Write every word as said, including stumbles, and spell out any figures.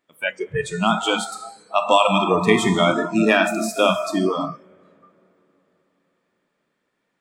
effective pitcher, not just a bottom of the rotation guy, that he has the stuff to uh,